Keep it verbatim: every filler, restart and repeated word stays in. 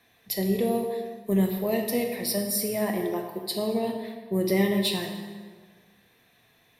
tenido una fuerte presencia en la cultura moderna china.